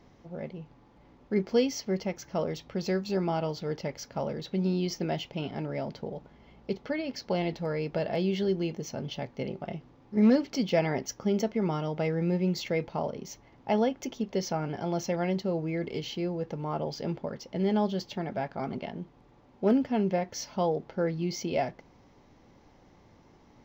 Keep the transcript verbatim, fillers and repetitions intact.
already. Replace vertex colors preserves or models vertex colors when you use the Mesh Paint Unreal tool. It's pretty explanatory, but I usually leave this unchecked anyway. Remove degenerates cleans up your model by removing stray polys. I like to keep this on unless I run into a weird issue with the model's import, and then I'll just turn it back on again. One convex hull per U C X.